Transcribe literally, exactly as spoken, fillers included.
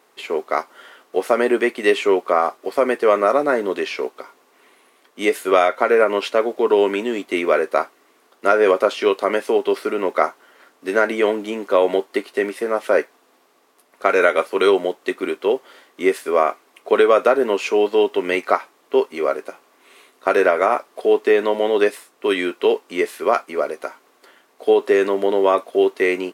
でしょうか。納めるべきでしょうか。納めてはならないのでしょうか。イエスは彼らの下心を見抜いて言われた。なぜ私を試そうとするのか。デナリオン銀貨を持ってきてみせなさい。彼らがそれを持ってくると、イエスは、これは誰の肖像と名かと言われた。彼らが皇帝のものですと言うと、イエスは言われた。皇帝のものは皇帝に、